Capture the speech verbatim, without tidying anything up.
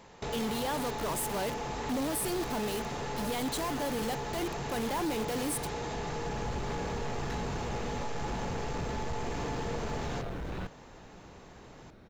India व crossword Mohsin Hamid यांच्या the reluctant fundamentalist